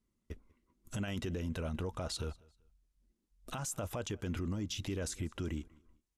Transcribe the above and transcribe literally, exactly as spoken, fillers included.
înainte de a intra într-o casă. Asta face pentru noi citirea Scripturii.